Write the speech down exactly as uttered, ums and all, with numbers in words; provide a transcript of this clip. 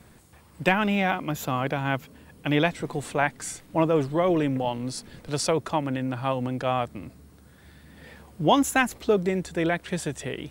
Down here at my side I have an electrical flex, one of those rolling ones that are so common in the home and garden. Once that's plugged into the electricity,